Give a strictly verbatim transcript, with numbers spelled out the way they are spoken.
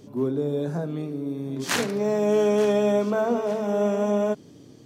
گل همیشه من